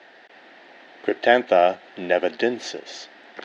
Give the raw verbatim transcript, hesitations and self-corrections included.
Cryptantha nevadensis.